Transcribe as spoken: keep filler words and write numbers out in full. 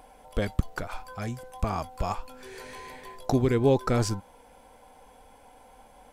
Pepka, ay papá, cubrebocas